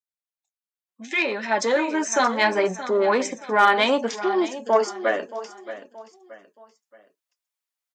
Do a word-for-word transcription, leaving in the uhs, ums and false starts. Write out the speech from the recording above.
Drew had an older son as a boy, Soprano, before his voice broke.